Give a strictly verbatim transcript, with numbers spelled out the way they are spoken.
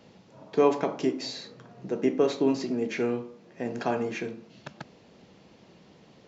twelve Cupcakes The Paper Stone Signature and Carnation